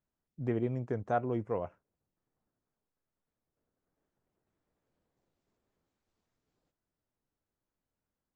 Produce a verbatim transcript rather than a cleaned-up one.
deberían intentarlo y probar.